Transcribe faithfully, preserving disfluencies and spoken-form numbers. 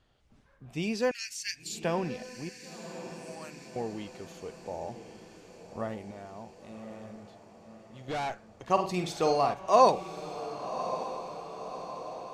These are not set in stone yet. We have one more week of football right now, and you got a couple teams still alive. Oh!